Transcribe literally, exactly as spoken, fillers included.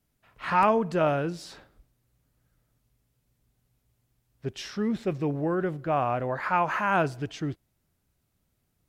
How does the truth of the Word of God, or how has the truth